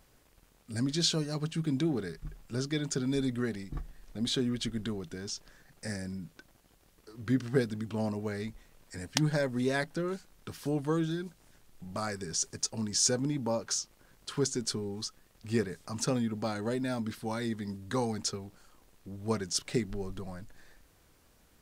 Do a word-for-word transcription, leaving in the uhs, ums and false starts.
let me just show y'all what you can do with it. Let's get into the nitty gritty. Let me show you what you can do with this, and be prepared to be blown away. And if you have Reactor, the full version, buy this. It's only seventy bucks. Twisted Tools, get it. I'm telling you to buy it right now before I even go into what it's capable of doing.